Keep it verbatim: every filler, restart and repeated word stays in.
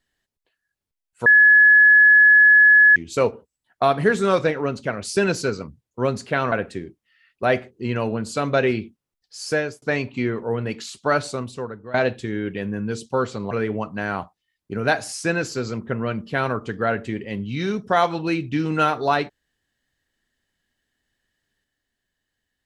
for you. So um, here's another thing that runs counter. Cynicism runs counter attitude. Like, you know, when somebody says thank you, or when they express some sort of gratitude, and then this person, what do they want now? You know, that cynicism can run counter to gratitude, and you probably do not like